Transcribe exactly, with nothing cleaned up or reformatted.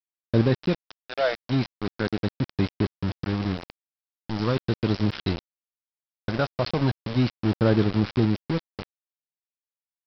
Когда сердце начинает действовать ради каких-то естественных проявлений, называется это размышление. Когда способность действовать ради размышлений сердца